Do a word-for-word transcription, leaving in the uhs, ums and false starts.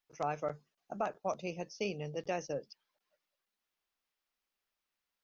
driver about what he had seen in the desert.